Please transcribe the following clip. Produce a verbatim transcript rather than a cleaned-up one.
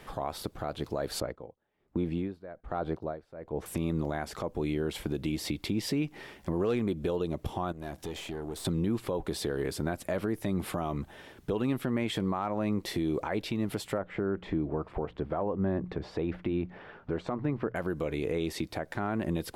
across the project lifecycle. We've used that project lifecycle theme the last couple of years for the D C T C, and we're really going to be building upon that this year with some new focus areas, and that's everything from building information modeling to I T and infrastructure to workforce development to safety. There's something for everybody at A A C TechCon, and it's